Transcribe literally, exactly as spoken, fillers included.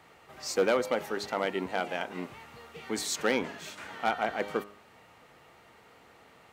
So that was my first time I didn't have that, and it was strange. I, I, I prefer